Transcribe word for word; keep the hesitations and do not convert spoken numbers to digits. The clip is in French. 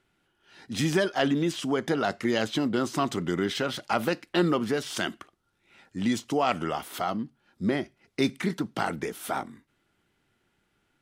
Gisèle Halimi souhaitait la création d'un centre de recherche avec un objet simple, l'histoire de la femme, mais écrite par des femmes.